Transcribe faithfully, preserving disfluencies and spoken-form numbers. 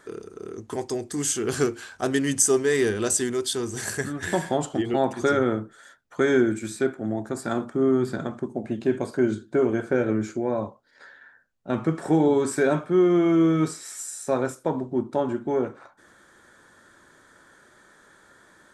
Euh, quand on touche euh, à mes nuits de sommeil, euh, là, c'est une autre chose. Je comprends, je C'est une comprends. autre Après, question. euh, après, euh, tu sais, pour mon cas, c'est un peu, c'est un peu compliqué parce que je devrais faire le choix un peu pro. C'est un peu, ça reste pas beaucoup de temps, du coup. euh,